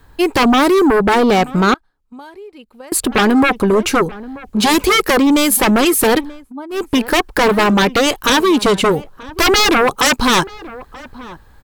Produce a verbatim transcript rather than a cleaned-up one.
હું તમારી મોબાઈલ એપમાં મારી રિક્વેસ્ટ પણ મોકલું છું, જેથી કરીને સમયસર મને પિકઅપ કરવા માટે આવી જજો. તમારો આભાર.